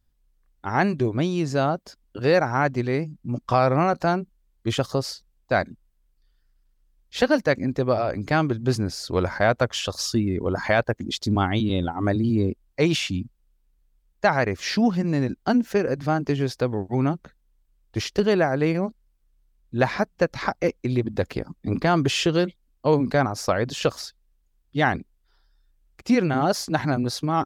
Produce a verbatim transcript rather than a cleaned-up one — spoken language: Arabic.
عنده ميزات غير عادلة مقارنة بشخص تاني. شغلتك انت بقى ان كان بالبزنس ولا حياتك الشخصية ولا حياتك الاجتماعية العملية اي شيء، تعرف شو هن الانفير ادفانتجز تبعونك، تشتغل عليهم لحتى تحقق اللي بدك اياه، ان كان بالشغل او ان كان على الصعيد الشخصي. يعني كتير ناس نحن بنسمع